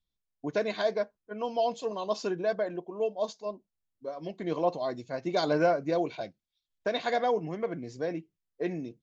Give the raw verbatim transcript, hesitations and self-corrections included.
وتاني حاجه انهم عنصر من عناصر اللعبه اللي كلهم اصلا بقى ممكن يغلطوا عادي، فهتيجي على ده. دي اول حاجه. تاني حاجه بقى والمهمه بالنسبه لي، ان